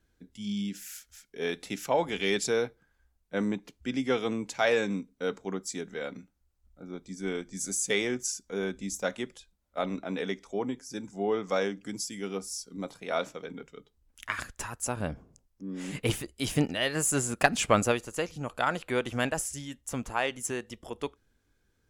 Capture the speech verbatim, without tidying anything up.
die F- äh, T V-Geräte äh, mit billigeren Teilen äh, produziert werden. Also diese, diese Sales, äh, die es da gibt an, an Elektronik, sind wohl, weil günstigeres Material verwendet wird. Ach, Tatsache. Mhm. Ich, ich finde, das ist ganz spannend. Das habe ich tatsächlich noch gar nicht gehört. Ich meine, dass sie zum Teil diese die Produkte